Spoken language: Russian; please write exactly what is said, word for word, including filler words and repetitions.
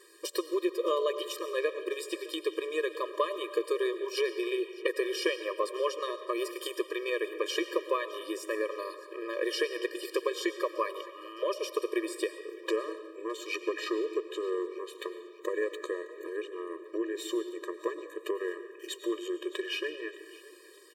Что будет э, логично, наверное, привести какие-то примеры компаний, которые уже ввели это решение. Возможно, есть какие-то примеры небольших компаний, есть, наверное, решения для каких-то больших компаний. Можно что-то привести? Да, у нас уже большой опыт. У нас там порядка, наверное, более сотни компаний, которые используют это решение.